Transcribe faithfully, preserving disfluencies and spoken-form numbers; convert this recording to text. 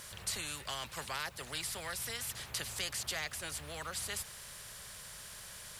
to um, provide the resources to fix Jackson's water system.